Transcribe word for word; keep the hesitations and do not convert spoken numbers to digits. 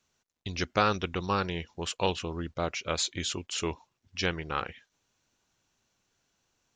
In Japan the Domani was also rebadged as Isuzu Gemini.